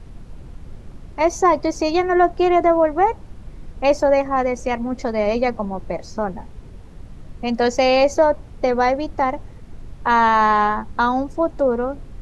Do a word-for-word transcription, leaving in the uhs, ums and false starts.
Exacto, y si ella no lo quiere devolver, eso deja de desear mucho de ella como persona. Entonces eso te va a evitar a, a un futuro